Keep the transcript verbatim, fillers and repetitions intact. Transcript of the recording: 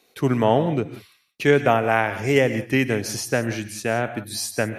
tout le monde que dans la réalité d'un système judiciaire et du système